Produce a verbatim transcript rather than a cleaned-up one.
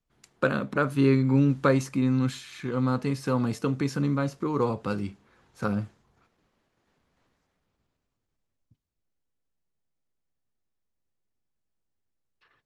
para para ver algum país que nos chama a atenção, mas estamos pensando em mais para Europa ali, sabe?